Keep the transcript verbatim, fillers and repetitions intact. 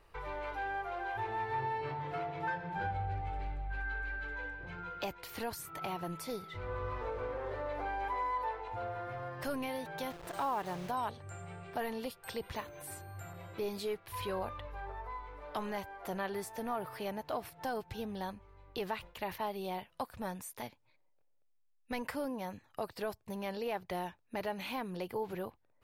Ett frostäventyr. Kungariket Arendal var en lycklig plats vid en djup fjord. Om nätterna lyste norrskenet ofta upp himlen i vackra färger och mönster. Men kungen och drottningen levde med en hemlig oro